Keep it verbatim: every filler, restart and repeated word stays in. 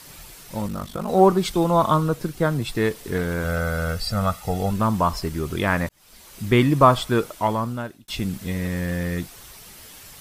Ondan sonra orada işte onu anlatırken de işte e, Sinan Akkol ondan bahsediyordu. Yani belli başlı alanlar için e,